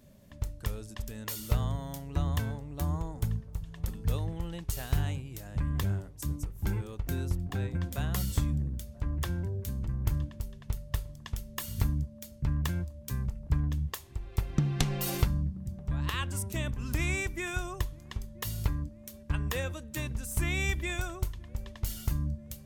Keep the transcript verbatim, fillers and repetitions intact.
Cause it's been a long, long, long, lonely time since I felt this way about you. Well, I just can't believe you. I never did deceive you.